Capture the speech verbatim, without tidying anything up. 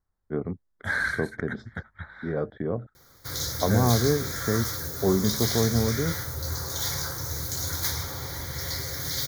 diyorum. Çok temiz iyi atıyor. Ama Evet. abi şey oyunu çok oynamadı.